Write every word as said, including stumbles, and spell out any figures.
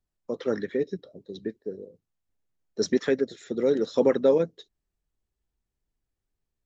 الفترة اللي فاتت عن تثبيت تثبيت فايدة الفيدرالي. الخبر دوت